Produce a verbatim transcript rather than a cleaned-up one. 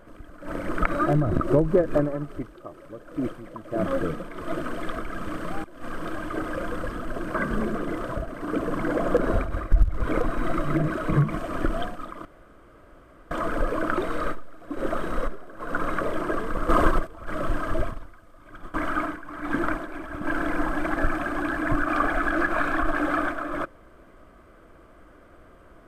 Emma, go get an empty cup. Let's see if you can capture it.